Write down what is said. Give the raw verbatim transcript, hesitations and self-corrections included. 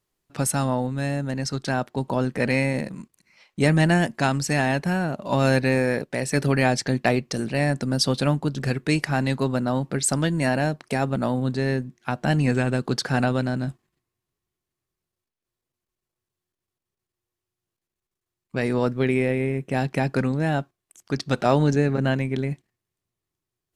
फंसा हुआ हूँ मैं। मैंने सोचा आपको कॉल करें। यार मैं ना काम से आया था और पैसे थोड़े आजकल टाइट चल रहे हैं, तो मैं सोच रहा हूँ कुछ घर पे ही खाने को बनाऊँ, पर समझ नहीं आ रहा अब क्या बनाऊँ। मुझे आता नहीं है ज़्यादा कुछ खाना बनाना। भाई बहुत बढ़िया है ये। क्या क्या करूँ मैं? आप कुछ बताओ मुझे बनाने के लिए।